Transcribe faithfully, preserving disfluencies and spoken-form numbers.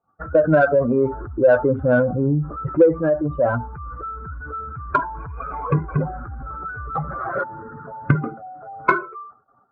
step natin is i-atin siyang i-slice natin siya.